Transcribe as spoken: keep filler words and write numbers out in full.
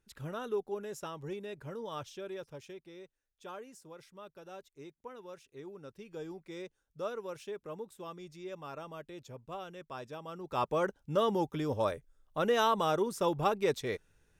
ઘણા લોકોને સાંભળીને ઘણું આશ્ચર્ય થશે કે ચાળીસ વર્ષમાં કદાચ એક પણ વર્ષ એવું નથી ગયું કે દર વર્ષે પ્રમુખ સ્વામીજીએ મારા માટે ઝભ્ભા અને પાયજામાનું કાપડ ન મોકલ્યું હોય અને આ મારું સૌભાગ્ય છે.